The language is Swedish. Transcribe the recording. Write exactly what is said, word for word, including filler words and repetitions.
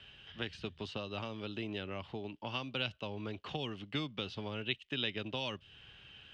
växte upp på Söder, han väl din generation. Och han berättade om en korvgubbe som var en riktig legendar.